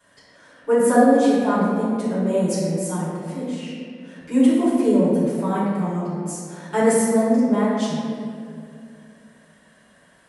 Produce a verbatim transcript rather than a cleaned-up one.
when suddenly she found a thing to amaze her inside the fish, beautiful fields and fine gardens, and a splendid mansion.